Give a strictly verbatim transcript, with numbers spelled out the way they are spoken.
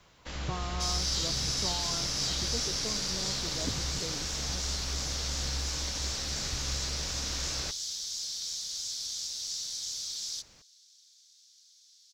bars, restaurants, because it's so near to Raffles Place.